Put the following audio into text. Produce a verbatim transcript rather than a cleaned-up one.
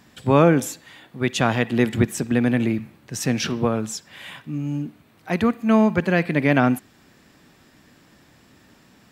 worlds which I had lived with subliminally, the sensual worlds. Um, I don't know whether I can again answer